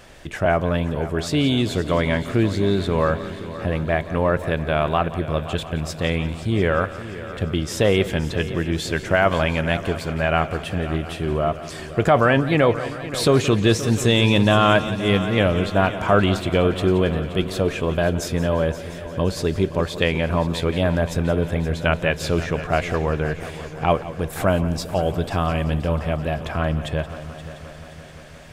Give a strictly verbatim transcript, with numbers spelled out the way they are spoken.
traveling overseas or going on cruises or heading back north, and uh, a lot of people have just been staying here to be safe and to reduce their traveling, and that gives them that opportunity to uh, recover. And, you know, social distancing and not, you know, there's not parties to go to and big social events, you know, it, mostly people are staying at home. So again, that's another thing. There's not that social pressure where they're out with friends all the time and don't have that time to